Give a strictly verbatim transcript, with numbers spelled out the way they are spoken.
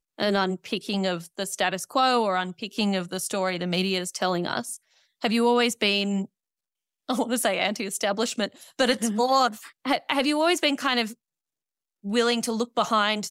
an unpicking of the status quo or unpicking of the story the media is telling us? Have you always been, I want to say anti-establishment, but it's more, have you always been kind of willing to look behind